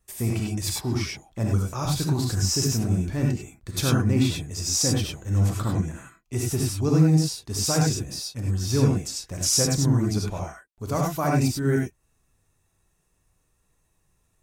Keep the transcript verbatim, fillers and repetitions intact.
Thinking is crucial, and with obstacles consistently impending, determination is essential in overcoming them. It's this willingness, decisiveness, and resilience that sets Marines apart. With our fighting spirit,